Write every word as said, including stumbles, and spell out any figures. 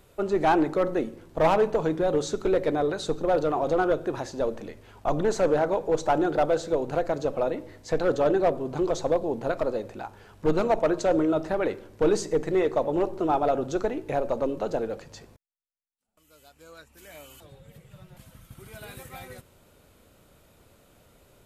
पंजी गाँ निकट दे प्रभावित होता ऋषिकुल्य केनाल शुक्रवार जन अजना व्यक्ति भासी जाउथिले। अग्निशम विभाग और स्थानीय ग्रामवासी उद्धार कार्य फल सेठार जैनिक वृद्धों शव को उद्धार कर वृद्धों परिचय मिल नथिया बेले पुलिस एथिने एक अपमृत्यु मामला रुजु कर यार तदंत जारी रखिछि।